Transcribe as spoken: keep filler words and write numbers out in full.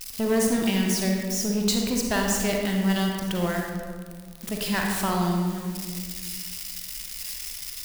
There was no answer, so he took his basket and went out the door, the cat following him.